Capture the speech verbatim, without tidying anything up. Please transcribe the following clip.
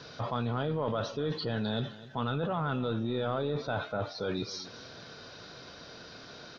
فراخوانی‌های وابسته به کرنل مانند راه‌اندازی‌های سخت افزاری است.